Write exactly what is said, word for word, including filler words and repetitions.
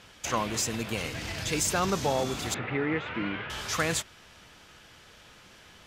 strongest in the game. Chase down the ball with your superior speed, transfer